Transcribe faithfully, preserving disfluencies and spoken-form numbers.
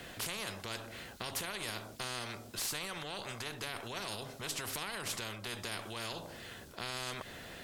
can. But I'll tell you, um, Sam Walton did that well. Mister Firestone did that well. Um,